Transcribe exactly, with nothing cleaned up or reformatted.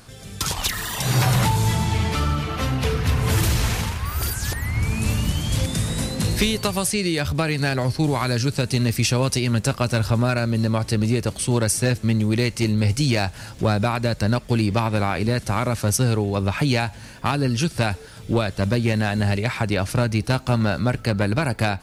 في تفاصيل أخبارنا، العثور على جثة في شواطئ منطقة الخمارة من معتمدية قصور السيف من ولاية المهدية. وبعد تنقل بعض العائلات تعرف صهر الضحية على الجثة، وتبين أنها لأحد أفراد طاقم مركب البركة.